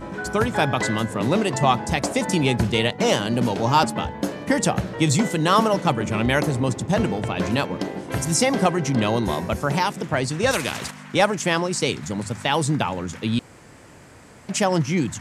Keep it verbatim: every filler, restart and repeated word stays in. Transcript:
It's thirty-five bucks a month for unlimited talk, text, fifteen gigs of data, and a mobile hotspot. Pure Talk gives you phenomenal coverage on America's most dependable five G network. It's the same coverage you know and love, but for half the price of the other guys. The average family saves almost one thousand dollars a year. I challenge you to